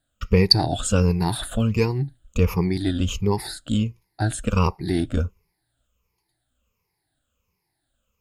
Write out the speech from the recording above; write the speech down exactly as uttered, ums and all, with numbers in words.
später auch seinen Nachfolgern, der Familie Lichnowsky, als Grablege.